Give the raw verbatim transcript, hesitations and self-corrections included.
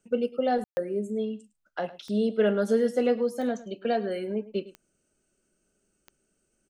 películas de Disney aquí, pero no sé si a usted le gustan las películas de Disney tipo